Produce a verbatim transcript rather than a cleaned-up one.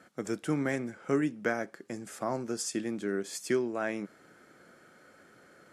The two men hurried back and found the cylinder still lying.